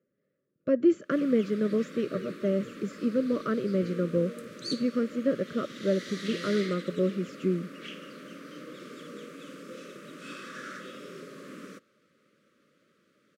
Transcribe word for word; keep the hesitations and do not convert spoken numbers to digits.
But this unimaginable state of affairs is even more unimaginable if you consider the club's relatively unremarkable history.